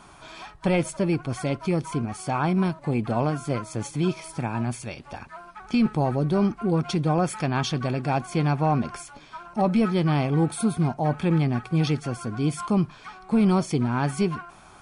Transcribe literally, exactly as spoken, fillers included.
predstavi posetiocima sajma koji dolaze sa svih strana sveta. Tim povodom, uoči dolaska naše delegacije na Vomex, objavljena je luksuzno opremljena knjižica sa diskom koji nosi naziv